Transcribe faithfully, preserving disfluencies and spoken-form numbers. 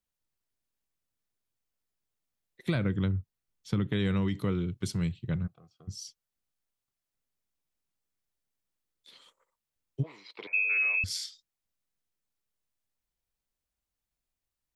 Claro, claro. Solo que yo no ubico el peso mexicano, entonces. Uf, tres dedos.